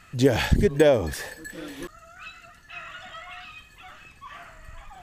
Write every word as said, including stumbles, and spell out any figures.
Yeah, good nose.